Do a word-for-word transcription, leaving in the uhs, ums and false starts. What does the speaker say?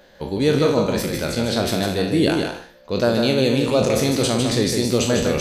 o cubierto con precipitaciones al final del día, cota de nieve de mil cuatrocientos a mil seiscientos metros.